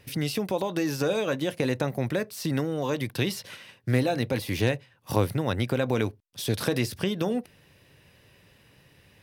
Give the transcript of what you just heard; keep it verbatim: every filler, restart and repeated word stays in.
Définition pendant des heures à dire qu'elle est incomplète, sinon réductrice. Mais là n'est pas le sujet. Revenons à Nicolas Boileau. Ce trait d'esprit, donc,